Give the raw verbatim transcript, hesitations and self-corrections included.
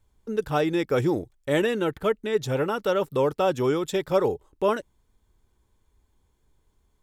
બંધ ખાઈને કહ્યું, એણે નટખટને ઝરણા તરફ દોડતા જોયો છે ખરો, પણ